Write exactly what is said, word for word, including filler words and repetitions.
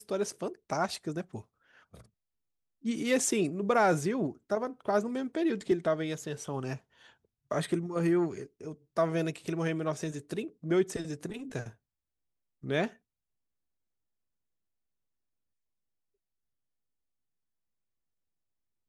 histórias fantásticas, né, pô? E, e, assim, no Brasil, tava quase no mesmo período que ele tava em ascensão, né? Acho que ele morreu. Eu tava vendo aqui que ele morreu em mil novecentos e trinta, mil oitocentos e trinta, né?